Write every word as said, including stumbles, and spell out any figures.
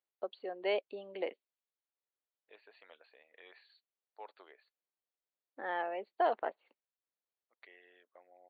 Opción D, inglés. Esa sí me la sé, es portugués. A ver, estaba fácil. Ok, vamos